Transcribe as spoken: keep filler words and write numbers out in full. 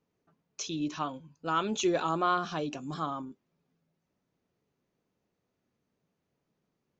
蹄騰攬住阿媽係咁喊